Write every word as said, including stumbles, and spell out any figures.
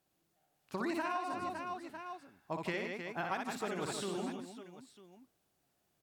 three thousand. Okay, I'm just going to assume